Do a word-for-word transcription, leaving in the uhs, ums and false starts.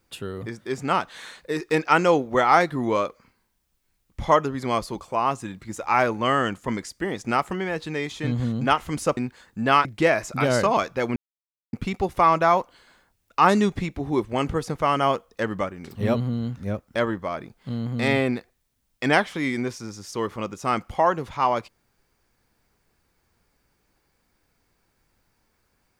True. It's, it's not. It, and I know where I grew up, part of the reason why I was so closeted, because I learned from experience, not from imagination, mm-hmm. not from something, not guess. Yeah, I right. saw it, that when people found out, I knew people who, if one person found out, everybody knew. Yep. Mm-hmm. Yep. Everybody. Mm-hmm. And and actually, and this is a story for another time, part of how I